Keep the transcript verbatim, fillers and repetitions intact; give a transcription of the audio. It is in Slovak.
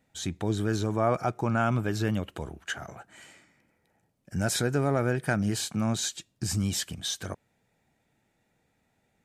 si pozväzoval, ako nám väzeň odporúčal. Nasledovala veľká miestnosť s nízkym stropom.